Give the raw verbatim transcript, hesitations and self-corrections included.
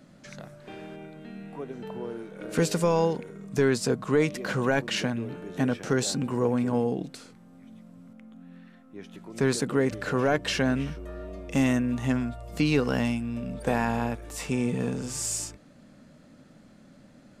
First of all, there is a great correction in a person growing old. There's a great correction in him feeling that he is